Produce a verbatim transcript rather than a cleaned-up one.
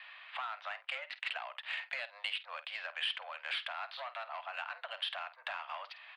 Fahren sein Geld klaut, werden nicht nur dieser bestohlene Staat, sondern auch alle anderen Staaten daraus